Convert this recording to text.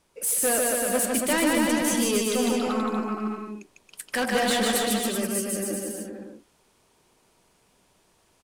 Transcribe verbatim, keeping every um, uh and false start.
с воспитанием детей, о том, как дальше воспитывать